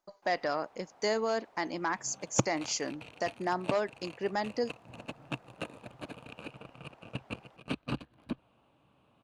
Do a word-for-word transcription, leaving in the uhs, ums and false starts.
work better if there were an Emacs extension that numbered incremental